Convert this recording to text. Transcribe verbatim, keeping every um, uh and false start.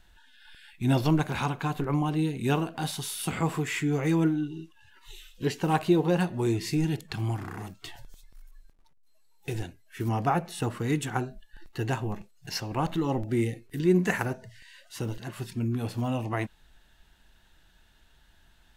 ينظم لك الحركات العمالية، يرأس الصحف الشيوعية والاشتراكية وغيرها، ويثير التمرد. إذن فيما بعد سوف يجعل تدهور الثورات الأوروبية اللي اندحرت سنة ألف وثمانمئة وثمانية وأربعين